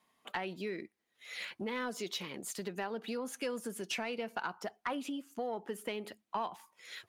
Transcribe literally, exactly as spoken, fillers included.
A U. Now's your chance to develop your skills as a trader for up to eighty-four percent off.